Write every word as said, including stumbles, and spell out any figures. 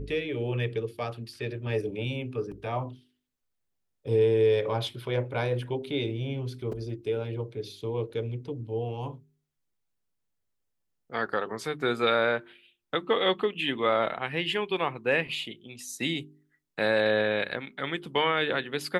interior, né? Pelo fato de serem mais limpas e tal. É, eu acho que foi a praia de Coqueirinhos que eu visitei lá em João Pessoa, que é muito bom, ó. Ah, cara, com certeza. É, é o que, eu é o que eu digo, a, a região do Nordeste em si é, é, é muito bom a, a diversificação.